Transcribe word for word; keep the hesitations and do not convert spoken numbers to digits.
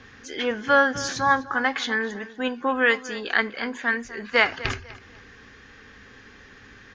It revealed strong connections between poverty and infant death.